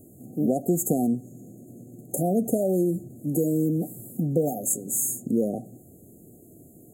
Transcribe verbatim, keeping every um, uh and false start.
Rutgers ten. Connor Kelly game blouses. Yeah.